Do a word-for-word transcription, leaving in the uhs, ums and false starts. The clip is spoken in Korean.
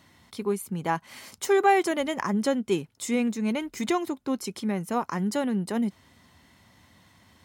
키고 있습니다. 출발 전에는 안전띠, 주행 중에는 규정속도 지키면서 안전운전